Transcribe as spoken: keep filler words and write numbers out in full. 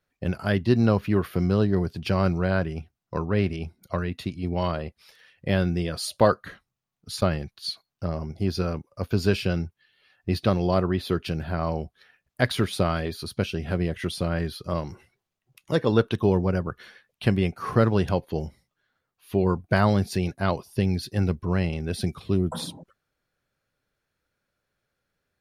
And I didn't know if you were familiar with John Ratey, or Ratey, R A T E Y, and the uh, Spark science. Um, he's a, a physician. He's done a lot of research in how exercise, especially heavy exercise, um, like elliptical or whatever, can be incredibly helpful for balancing out things in the brain. This includes